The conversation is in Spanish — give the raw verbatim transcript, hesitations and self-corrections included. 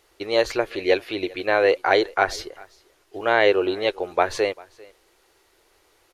Esta aerolínea es la filial filipina de AirAsia, una aerolínea con base en Filipinas.